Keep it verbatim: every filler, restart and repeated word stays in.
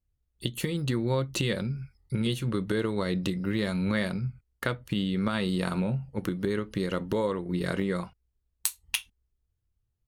I cwiny diwor tyen, ngic obedo wa i digri angwen, ka pii ma i yamo obedo pyera aboro wi aryo.